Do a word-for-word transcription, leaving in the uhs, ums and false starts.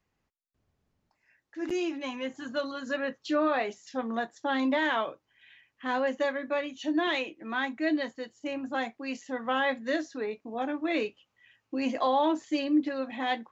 Good evening. This is Elizabeth Joyce from Let's Find Out. How is everybody tonight? My goodness, it seems like we survived this week. What a week. We all seem to have had